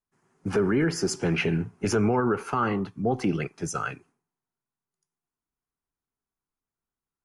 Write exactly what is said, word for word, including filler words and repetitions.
The rear suspension is a more refined multi-link design.